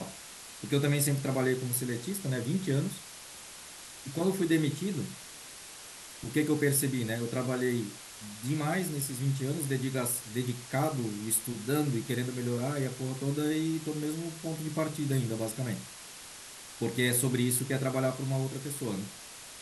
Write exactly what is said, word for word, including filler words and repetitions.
porque eu também sempre trabalhei como seletista, né, vinte anos, e quando eu fui demitido, o que que eu percebi, né? Eu trabalhei demais nesses vinte anos, dedica, dedicado, estudando e querendo melhorar e a porra toda, e tô no mesmo ponto de partida ainda, basicamente. Porque é sobre isso que é trabalhar para uma outra pessoa, né?